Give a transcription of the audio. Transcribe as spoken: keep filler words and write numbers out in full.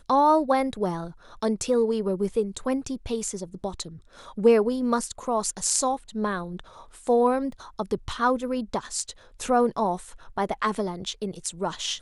All went well until we were within twenty paces of the bottom, where we must cross a soft mound formed of the powdery dust thrown off by the avalanche in its rush.